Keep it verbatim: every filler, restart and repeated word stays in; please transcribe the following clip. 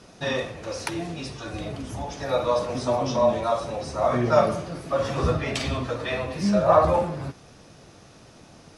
Da si ispred skupština, da smo samo članovi nacionalnog savjeta, pa ćemo za pet minuta krenuti sa radom.